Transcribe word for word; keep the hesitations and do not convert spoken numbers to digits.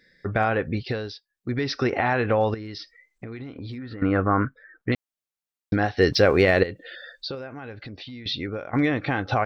about it because we basically added all these and we didn't use any of them. We didn't use the methods that we added. So that might have confused you, but I'm going to kind of talk